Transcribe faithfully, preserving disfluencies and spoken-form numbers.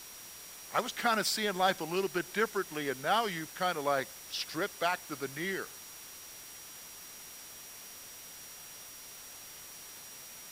I was kind of seeing life a little bit differently, and now you've kind of like stripped back to the near.